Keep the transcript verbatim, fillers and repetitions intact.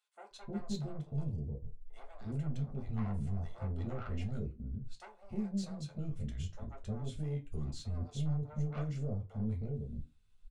Fritz had been startled. Even after tumbling off from the hairpin arrangement, still he had sense enough to struggle to his feet unseen the smoke was watchful upon him.